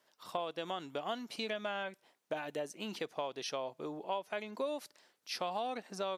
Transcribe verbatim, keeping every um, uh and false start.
خادمان به آن پیرمرد بعد از اینکه پادشاه به او آفرین گفت چهار هزار